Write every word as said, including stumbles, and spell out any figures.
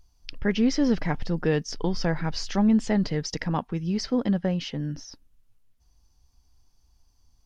Producers of capital goods also have strong incentives to come up with useful innovations.